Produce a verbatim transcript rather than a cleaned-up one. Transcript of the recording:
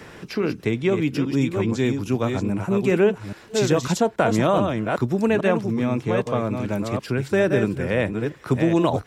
수출 대기업 위주의 경제 구조가 갖는 한계를 지적하셨다면 그 부분에 대한 분명한 개혁 방안들을 제출했어야 되는데 그 부분은